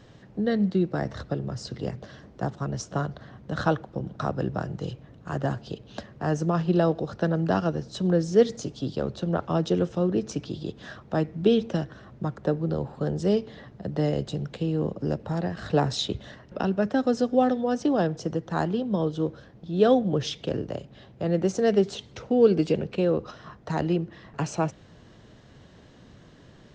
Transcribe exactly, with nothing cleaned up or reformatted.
نن دوی باید خپل مسؤلیت د افغانستان د خلکو په مقابل باندې ادا کړي. زما هیله او غوښتنه همدغه ده څومره زر څه کېږي او څومره عاجل او فوري څه کېږي باید بیرته مکتبونه او ښوونځي د جنکیو لپاره خلاص شي. البته غوښه غواړم واضح وایم چې د تعلیم موضوع یو مشکل دی، یعنی د سینه د ټول د جنکیو تعلیم اساس